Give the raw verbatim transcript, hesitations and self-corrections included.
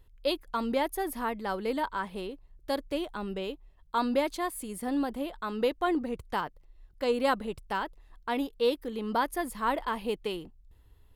एक आंब्याचं झाड लावलेलं आहे तर ते आंबे आंब्याच्या सीझनमध्ये आंबे पण भेटतात कैऱ्या भेटतात आणि एक लिंबाचं झाड आहे ते